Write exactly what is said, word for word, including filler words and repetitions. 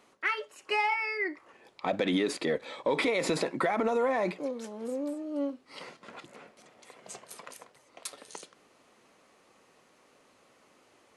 I'm scared. I bet he is scared. Okay, assistant, grab another egg. Mm-hmm.